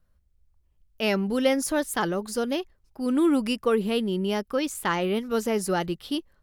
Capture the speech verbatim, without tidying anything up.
এম্বুলেঞ্চৰ চালকজনে কোনো ৰোগী কঢ়িয়াই নিনিয়াকৈ ছাইৰেন বজাই যোৱা দেখি